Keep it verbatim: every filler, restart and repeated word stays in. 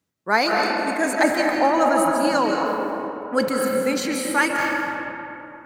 right? Because I think all of us deal with this vicious cycle